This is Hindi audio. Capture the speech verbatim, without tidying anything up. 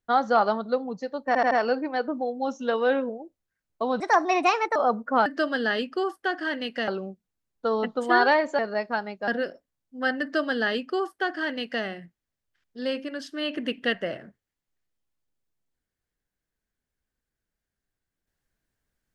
हाँ ज्यादा, मतलब मुझे तो कह लो कि मैं तो मोमोज लवर हूँ। और मुझे तो अब मिल जाए मैं तो अब खा तो मलाई कोफ्ता खाने का लूं। तो अच्छा। तुम्हारा ऐसा कर रहा है खाने का? और मन तो मलाई कोफ्ता खाने का है, लेकिन उसमें एक दिक्कत है।